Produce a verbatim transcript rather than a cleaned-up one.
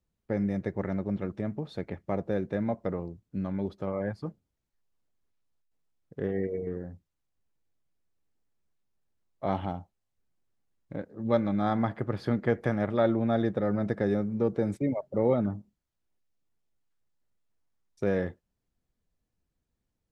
pendiente corriendo contra el tiempo. Sé que es parte del tema, pero no me gustaba eso. Eh, ajá. Eh, bueno, nada más que presión que tener la luna literalmente cayéndote encima, pero bueno, sí.